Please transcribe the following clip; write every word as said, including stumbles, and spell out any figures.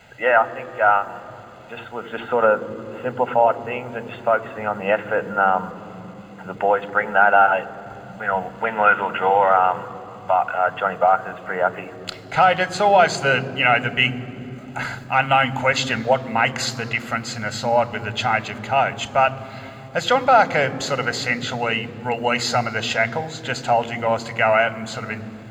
Yeah, I think um, just we've just sort of simplified things and just focusing on the effort, and um, the boys bring that. Uh, you know, win, lose or draw. Um, but uh, Johnny Barker's pretty happy. Kate, it's always the you know the big unknown question: what makes the difference in a side with the change of coach? But has John Barker sort of essentially released some of the shackles? Just told you guys to go out and sort of in,